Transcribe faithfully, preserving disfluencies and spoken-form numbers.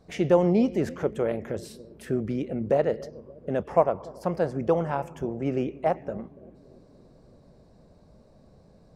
actually don't need these crypto anchors to be embedded in a product. Sometimes we don't have to really add them.